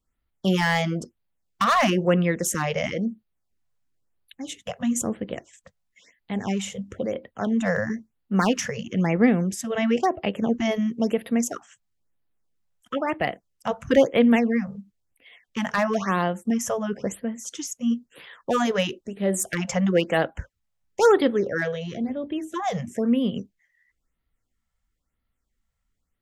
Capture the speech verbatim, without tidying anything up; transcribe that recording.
And I, one year, decided I should get myself a gift. And I should put it under my tree in my room so when I wake up, I can open my gift to myself. I'll wrap it. I'll put it in my room. And I will have my solo Christmas, just me, while I wait, because I tend to wake up relatively early and it'll be fun for me.